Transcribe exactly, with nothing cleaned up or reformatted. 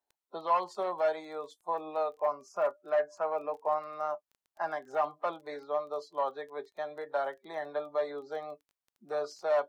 It is also a very useful uh, concept. Let's have a look on uh, an example based on this logic, which can be directly handled by using this uh,